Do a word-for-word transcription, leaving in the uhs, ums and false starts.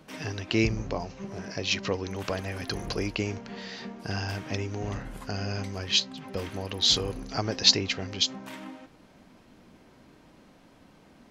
in a game. Well, as you probably know by now, I don't play game um, anymore. Um, I just build models, so I'm at the stage where I'm just